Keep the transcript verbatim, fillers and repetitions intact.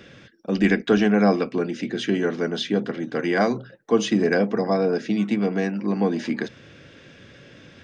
El director general de Planificació i Ordenació Territorial considera aprovada definitivament la modificació.